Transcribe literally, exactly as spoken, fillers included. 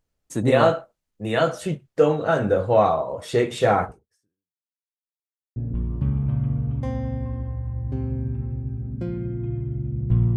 指定吗？你要你要去东岸的话哦，Shake Shack